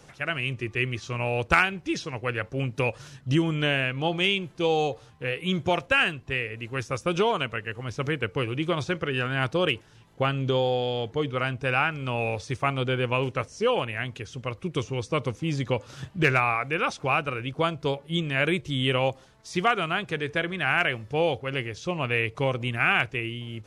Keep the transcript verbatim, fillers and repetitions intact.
Chiaramente i temi sono tanti, sono quelli appunto di un eh, momento eh, importante di questa stagione, perché come sapete, poi lo dicono sempre gli allenatori, quando poi durante l'anno si fanno delle valutazioni anche e soprattutto sullo stato fisico della, della squadra, di quanto in ritiro si vadano anche a determinare un po' quelle che sono le coordinate, i